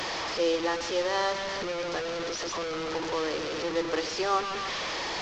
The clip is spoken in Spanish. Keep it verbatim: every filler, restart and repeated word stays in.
eh, la ansiedad, luego también entonces con un poco de, de depresión.